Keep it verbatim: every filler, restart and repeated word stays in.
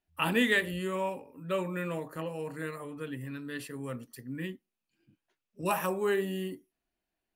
aniga iyo dhowr nin oo kale oo reer awdal ihina meesha waan tagnay waxa weeye